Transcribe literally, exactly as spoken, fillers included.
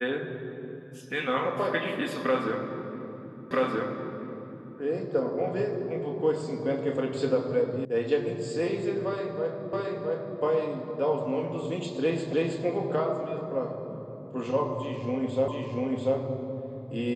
E, senão Rapaz, fica difícil o Brasil. Brasil. É, então, vamos ver como com esse cinquenta que eu falei pra você da prévia. Aí dia vinte e seis ele vai, vai, vai, vai, vai dar os nomes dos vinte e três três convocados mesmo para os jogos de junho, sabe? De junho, sabe? E,